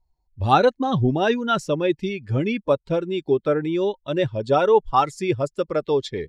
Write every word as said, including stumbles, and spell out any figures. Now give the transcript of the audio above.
ભારતમાં હુમાયુના સમયથી ઘણી પથ્થરની કોતરણીઓ અને હજારો ફારસી હસ્તપ્રતો છે.